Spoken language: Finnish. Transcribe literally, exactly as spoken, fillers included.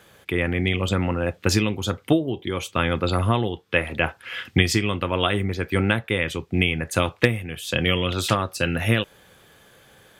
niin niillä on semmoinen, että silloin kun sä puhut jostain, jota sä haluat tehdä, niin silloin tavallaan ihmiset jo näkee sut niin, että sä oot tehnyt sen, jolloin sä saat sen helppoa.